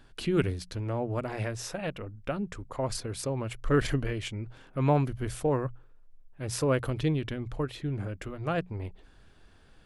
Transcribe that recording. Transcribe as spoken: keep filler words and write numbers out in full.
Curious to know what I had said or done to cause her so much perturbation a moment before, and so I continued to importune her to enlighten me.